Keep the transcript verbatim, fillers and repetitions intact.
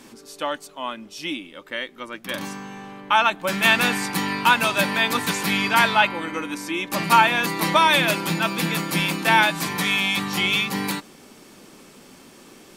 starts on G, okay? It goes like this. I like bananas, I know that mangoes are sweet. I like, we're gonna go to the C, papayas, papayas, but nothing can beat that sweet G.